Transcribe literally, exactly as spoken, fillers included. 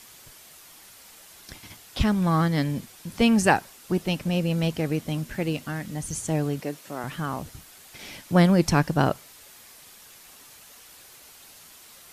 ChemLawn and things that we think maybe make everything pretty aren't necessarily good for our health. When we talk about